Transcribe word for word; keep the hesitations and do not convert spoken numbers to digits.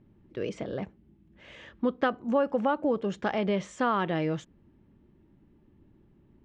yksityiselle. Mutta voiko vakuutusta edes saada, jos